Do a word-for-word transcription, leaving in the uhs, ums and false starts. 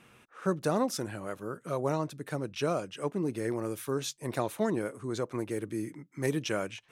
Herb Donaldson, however, uh, went on to become a judge, openly gay, one of the first in California who was openly gay to be made a judge.